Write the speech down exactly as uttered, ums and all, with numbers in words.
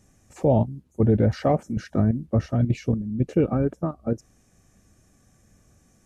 Form wurde der Scharfenstein wahrscheinlich schon im Mittelalter als